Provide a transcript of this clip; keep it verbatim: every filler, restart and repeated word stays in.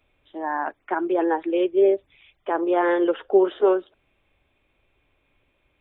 O sea, cambian las leyes, cambian los cursos.